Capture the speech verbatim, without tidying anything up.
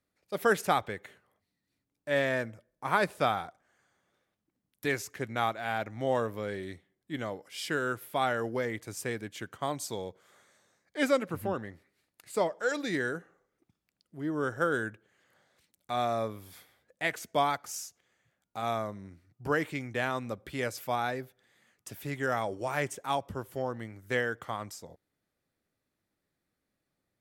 the first topic, and I thought this could not add more of a, you know, surefire way to say that your console is underperforming. Mm-hmm. So earlier, we were heard of Xbox um, breaking down the P S five to figure out why it's outperforming their console.